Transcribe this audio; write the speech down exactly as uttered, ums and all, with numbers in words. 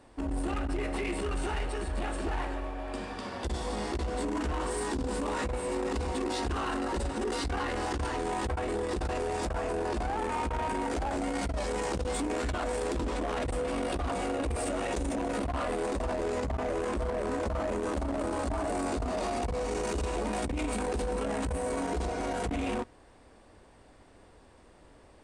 Sagt dir dieses Feld ist perfekt. Du lachst, du weinst, du strahlst, du schneidest. Du kannst, du weißt, was Zeit vorbei. Und wie du brennst, wie du